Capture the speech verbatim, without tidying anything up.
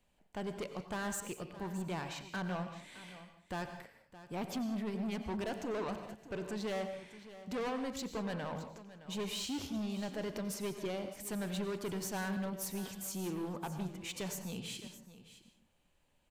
tady ty otázky odpovídáš ano, tak já ti můžu jedině pogratulovat, protože dovol mi připomenout, že všichni na tady tom světě chceme v životě dosáhnout svých cílů a být šťastnější.